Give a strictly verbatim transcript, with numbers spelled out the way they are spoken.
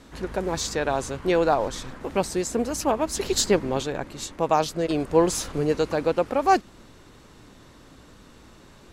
kilkanaście razy. Nie udało się. Po prostu jestem za słaba psychicznie. Może jakiś poważny impuls mnie do tego doprowadzi.